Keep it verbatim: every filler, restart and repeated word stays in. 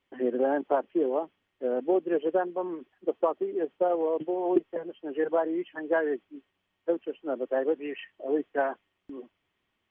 لێرەدایان پارتیەوە بۆ درێژەدان بم دەسڵاتی ئێستا بۆ ئەوەی نشنە ژێرباری هیچ هەنگاوێکی لەو چەشنە بە تایبەتیش ئەوەی کە